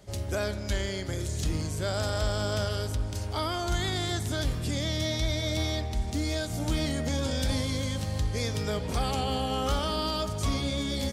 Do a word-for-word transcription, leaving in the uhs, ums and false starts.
The name is Jesus, our risen King. Yes, we believe in the power